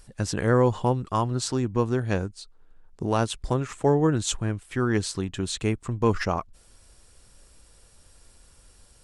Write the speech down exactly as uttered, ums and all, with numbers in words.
As an arrow hummed ominously above their heads, the lads plunged forward and swam furiously to escape from bowshot.